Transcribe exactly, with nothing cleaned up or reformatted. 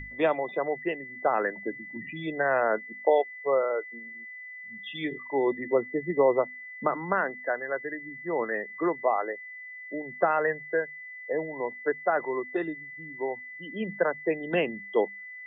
Abbiamo, siamo pieni di talent, di cucina, di pop, di, di circo, di qualsiasi cosa, ma manca nella televisione globale un talent e uno spettacolo televisivo di intrattenimento